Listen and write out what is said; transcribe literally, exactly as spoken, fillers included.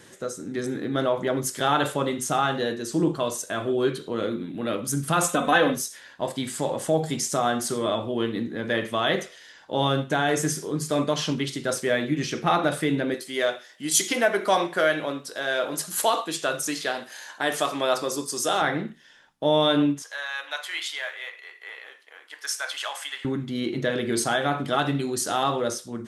Das, wir sind immer noch, wir haben uns gerade von den Zahlen der, des Holocaust erholt oder, oder sind fast dabei, uns auf die Vor Vorkriegszahlen zu erholen in, äh, weltweit. Und da ist es uns dann doch schon wichtig, dass wir jüdische Partner finden, damit wir jüdische Kinder bekommen können und äh, unseren Fortbestand sichern. Einfach mal das mal so zu sagen. Und äh, natürlich hier äh, äh, gibt es natürlich auch viele Juden, die interreligiös heiraten, gerade in den U S A, wo, das, wo